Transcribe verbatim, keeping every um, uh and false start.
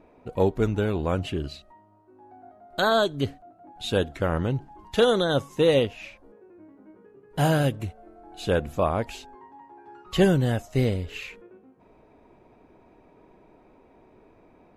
opened their lunches. "Ugh," said Carmen. "Tuna fish." "Ugh," said Fox. "Tuna fish."